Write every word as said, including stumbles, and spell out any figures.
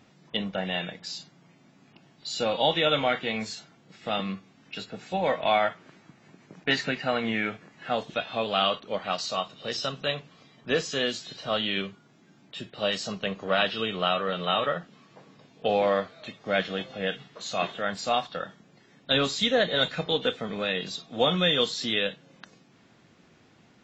in Dynamics. So all the other markings from just before are basically telling you how, how loud or how soft to play something. This is to tell you to play something gradually louder and louder, or to gradually play it softer and softer. Now you'll see that in a couple of different ways. One way you'll see it